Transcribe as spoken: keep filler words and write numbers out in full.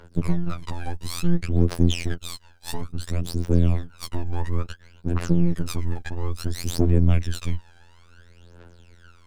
The combat pilot pursued towards these ships. Circumstances they are, still moderate, then truly considerate towards his Sicilian Majesty.